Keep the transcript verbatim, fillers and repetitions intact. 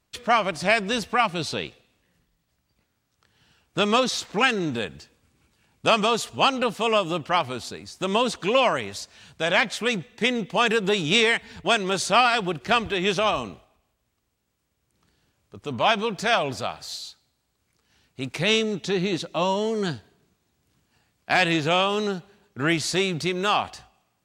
prophets had this prophecy. The most splendid, the most wonderful of the prophecies, the most glorious, that actually pinpointed the year when Messiah would come to his own. But the Bible tells us he came to his own, and his own received him not.